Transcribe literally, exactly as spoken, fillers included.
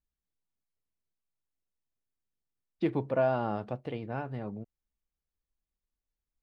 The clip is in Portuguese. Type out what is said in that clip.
Tipo, pra, pra treinar, né? Algum...